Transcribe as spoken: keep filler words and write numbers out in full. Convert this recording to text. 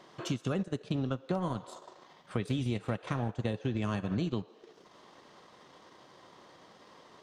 which is to enter the kingdom of God, for it's easier for a camel to go through the eye of a needle